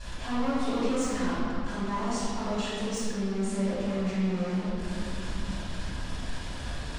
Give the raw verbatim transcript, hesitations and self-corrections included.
台湾举天使卡 unless our shooting screen is in